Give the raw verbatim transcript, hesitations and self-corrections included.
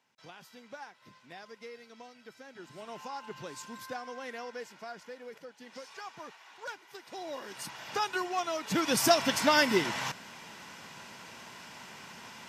Blasting back, navigating among defenders, one oh five to play, swoops down the lane, elevates and fires fadeaway thirteen-foot jumper, rips the cords. Thunder one oh two, the Celtics ninety.